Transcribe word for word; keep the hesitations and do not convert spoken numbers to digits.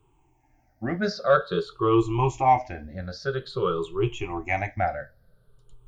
Rubus arcticus grows most often in acidic soils rich in organic matter.